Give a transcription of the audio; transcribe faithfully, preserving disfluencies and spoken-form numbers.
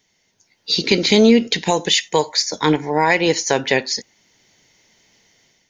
He continued to publish books on a variety of subjects.